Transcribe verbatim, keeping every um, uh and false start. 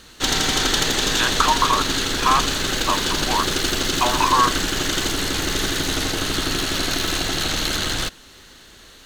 Then conquered half of the world on her